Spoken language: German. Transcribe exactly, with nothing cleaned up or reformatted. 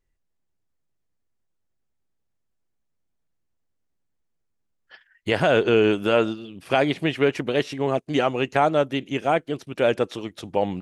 Ja, äh, da frage ich mich, welche Berechtigung hatten die Amerikaner, den Irak ins Mittelalter zurückzubomben?